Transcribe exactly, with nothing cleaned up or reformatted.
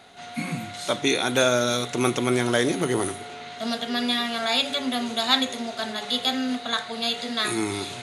Tapi ada teman-teman yang lainnya bagaimana? Teman-teman yang lain kan mudah-mudahan ditemukan lagi kan pelakunya itu nah. Hmm.